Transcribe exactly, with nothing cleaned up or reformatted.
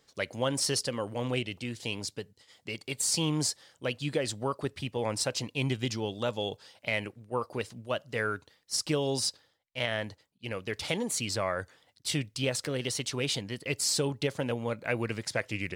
like one system or one way to do things, but it, it seems like you guys work with people on such an individual level and work with what their skills and, you know, their tendencies are to de-escalate a situation. It's so different than what I would have expected you to